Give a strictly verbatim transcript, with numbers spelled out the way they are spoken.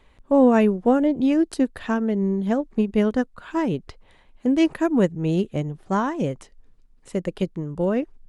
Oh, I wanted you to come and help me build a kite, and then come with me and fly it," said the kitten boy.